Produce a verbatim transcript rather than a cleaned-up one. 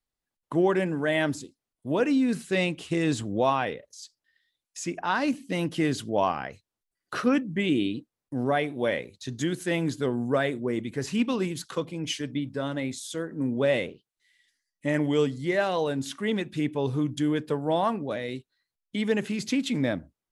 Gordon Ramsay. What do you think his why is? See, I think his why could be right way, to do things the right way, because he believes cooking should be done a certain way and will yell and scream at people who do it the wrong way, even if he's teaching them